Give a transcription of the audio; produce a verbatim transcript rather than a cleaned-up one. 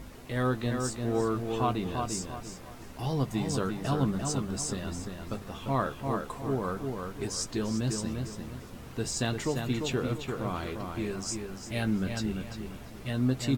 arrogance, or haughtiness. All of these are elements of the sin, but the heart or core is still missing. The central feature of pride is enmity. Enmity